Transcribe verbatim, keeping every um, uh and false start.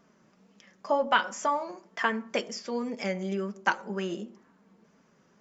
Koh Buck Song Tan Teck Soon and Lui Tuck Yew